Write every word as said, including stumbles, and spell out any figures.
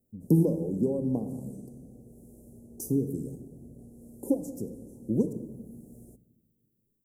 blow your mind. Trivia. Question. Which